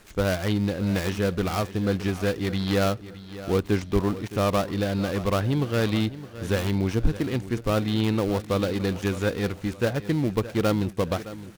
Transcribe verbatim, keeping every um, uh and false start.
فعين النعجة بالعاصمة الجزائرية. وتجدر الإشارة إلى أن إبراهيم غالي زعيم جبهة الانفصاليين وصل إلى الجزائر في ساعة مبكرة من صباح